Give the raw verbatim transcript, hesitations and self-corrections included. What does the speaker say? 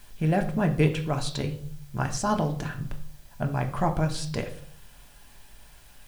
He left my bit rusty, my saddle damp, and my crupper stiff.